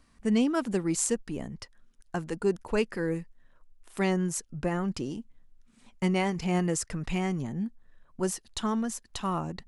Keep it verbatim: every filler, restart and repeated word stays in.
The name of the recipient of the good Quaker friend's bounty and Aunt Hannah's companion was Thomas Todd,